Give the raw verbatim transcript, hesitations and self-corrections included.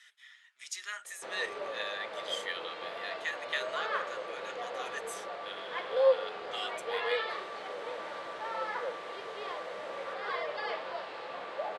Vigilantizme e, girişiyor abi. Yani kendi kendine hakikaten böyle adalet e, dağıtmayı.